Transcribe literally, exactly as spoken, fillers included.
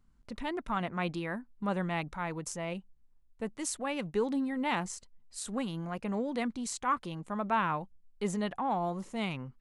"Depend upon it, my dear," Mother Magpie would say, "that this way of building your nest, swinging like an old empty stocking from a bough, isn't at all the thing."